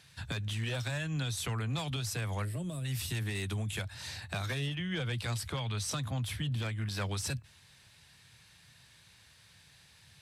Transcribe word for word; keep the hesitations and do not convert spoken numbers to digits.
du R N sur le nord de Sèvres. Jean-Marie Fievé est donc réélu avec un score de cinquante-huit virgule zéro sept.